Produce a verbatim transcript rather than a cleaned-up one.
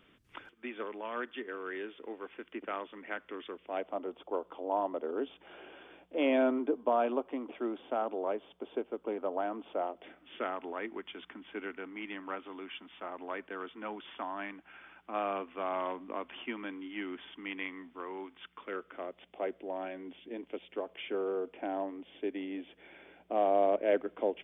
These are large areas, over fifty thousand hectares or five hundred square kilometers. And by looking through satellites, specifically the Landsat satellite, which is considered a medium-resolution satellite, there is no sign of uh, of human use, meaning roads, clear cuts, pipelines, infrastructure, towns, cities, uh, agriculture.